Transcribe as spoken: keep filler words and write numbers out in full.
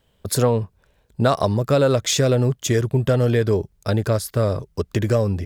సంవత్సరం నా అమ్మకాల లక్ష్యాలను చేరుకుంటానో లేదో అని కాస్త ఒత్తిడిగా ఉంది.